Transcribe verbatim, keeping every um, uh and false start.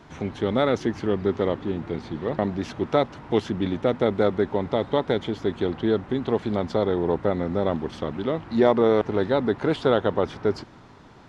funcționarea secțiilor de terapie intensivă. Am discutat posibilitatea de a deconta toate aceste cheltuieli printr-o finanțare europeană nerambursabilă, iar legat de creșterea capacității